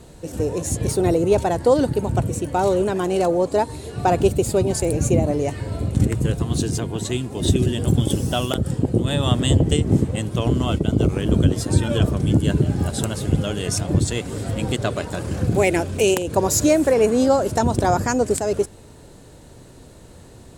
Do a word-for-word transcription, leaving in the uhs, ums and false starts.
Este, es, es una alegría para todos los que hemos participado de una manera u otra para que este sueño se hiciera realidad. Ministra, estamos en San José, imposible no consultarla nuevamente en torno al plan de relocalización de las familias en las zonas inundables de San José. ¿En qué etapa está el plan? Bueno, eh, como siempre les digo, estamos trabajando, tú sabes que